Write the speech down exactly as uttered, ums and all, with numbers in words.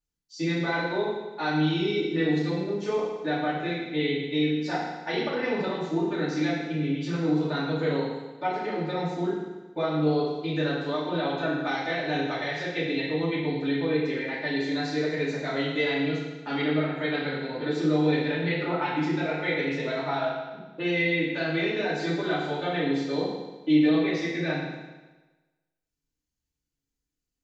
Sin embargo, a mí me gustó mucho la parte que, que, o sea, hay partes que me gustaron full, pero en sí la, en el inicio no me gustó tanto, pero partes que me gustaron full cuando interactuaba con la otra alpaca, la alpaca esa que tenía como que complejo de que ven acá, yo soy una señora que te saca veinte años, a mí no me respetan, pero como tú eres un lobo de tres metros, a ti sí te respetan y se va enojada. Eh, también la interacción con la foca me gustó y tengo que decir que